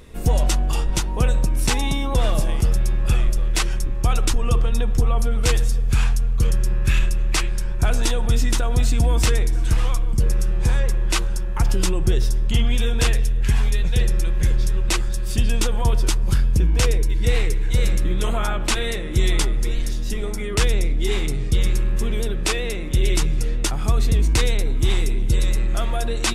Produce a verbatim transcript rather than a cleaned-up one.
Fuck, what a team was. About to pull up and then pull off in vets. I seen your bitch, she told me she want sex. I told little bitch, give me the neck. She just a vulture, she's dead, yeah. You know how I play, yeah. She gon' get red, yeah. Put it in the bag, yeah. I hope she instead, yeah. I'm about to eat.